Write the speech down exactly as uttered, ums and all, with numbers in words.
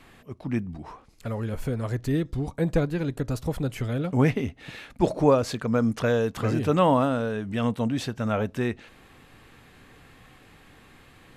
coulé de boue. Alors, il a fait un arrêté pour interdire les catastrophes naturelles. Oui, pourquoi ? C'est quand même très, très ah, étonnant. Oui. Hein. Bien entendu, c'est un arrêté